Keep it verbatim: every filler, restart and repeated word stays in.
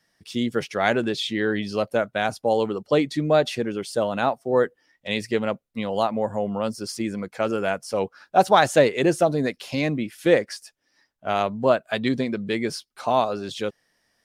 key for Strider this year. He's left that fastball over the plate too much. Hitters are selling out for it, and he's given up, you know, a lot more home runs this season because of that. So that's why I say it is something that can be fixed. Uh, but I do think the biggest cause is just